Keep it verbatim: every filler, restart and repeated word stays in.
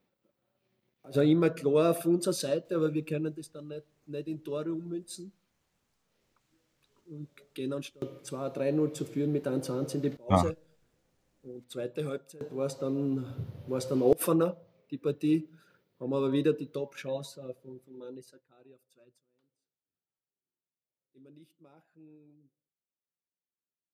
Also immer klar auf unserer Seite, aber wir können das dann nicht, nicht in Tore ummünzen. Und gehen anstatt zwei drei null zu führen mit eins eins in die Pause. Ah. Und zweite Halbzeit war es dann, war es dann offener, die Partie. Haben aber wieder die Top-Chance von, von Mani Sakkari auf zwei zu eins. Die wir nicht machen,